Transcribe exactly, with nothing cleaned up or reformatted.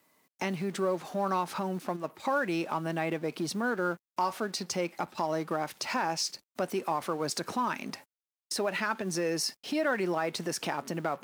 and who drove Hornoff home from the party on the night of Vicki's murder, offered to take a polygraph test, but the offer was declined. So what happens is he had already lied to this captain about